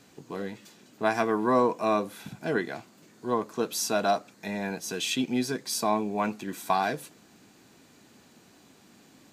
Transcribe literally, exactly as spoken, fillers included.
blurry. But I have a row of, there we go, row of clips set up, and it says sheet music, song one through five.